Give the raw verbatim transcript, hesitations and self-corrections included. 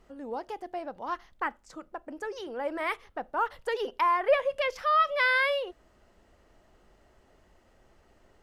หรือว่าแกจะไปแบบว่าตัดชุดแบบเป็นเจ้าหญิงเลยไหมแบบว่าเจ้าหญิงแอเรียลที่แกชอบไง